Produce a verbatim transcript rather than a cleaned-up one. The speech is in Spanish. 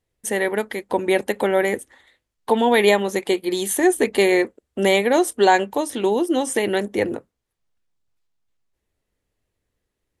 cerebro que convierte colores, ¿cómo veríamos? ¿De que grises? ¿De que negros, blancos, luz? No sé, no entiendo.